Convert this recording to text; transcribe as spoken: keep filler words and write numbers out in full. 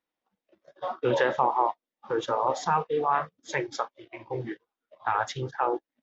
表姐放學去左筲箕灣盛十字徑公園打韆鞦